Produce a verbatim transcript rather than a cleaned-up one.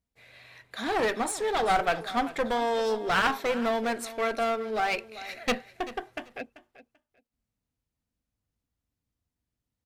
God, it must have been a lot of uncomfortable laughing moments for them, like